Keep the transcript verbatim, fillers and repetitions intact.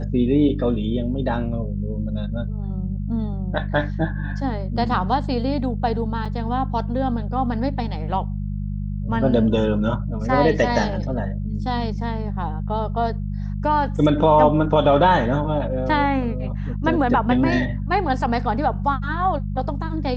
ซีรีส์เกาหลียังไม่ดังเราดูมานานมาก อืมอืมใช่ อืแต่ถามว่ามซีรีส์ดูไปดูมาแจังว่าพล็อตเรื่องมันก็มันไม่ไปไหนหรอก มัมันนก็เดิมๆเนาะมันก็ใช่ไม่ได้แตกใช่ต่างกันเท่าไหร่อืมใช่ใช่ค่ะ ก็ก็ก็คือมันพอจะมันพอเดาได้เนาะว่าเออใช่เออมันจะมันเหมือนแบบมันไม่จบยังไงไม่เหมือนสมัยก่อนที่แบบว้าวเราต้องตั้งใจ